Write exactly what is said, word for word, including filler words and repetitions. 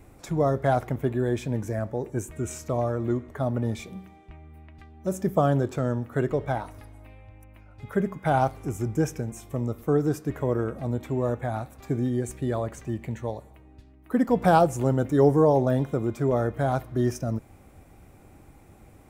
Two-wire path configuration example is the star-loop combination. Let's define the term critical path. A critical path is the distance from the furthest decoder on the two-wire path to the E S P L X D controller. Critical paths limit the overall length of the two-wire path based on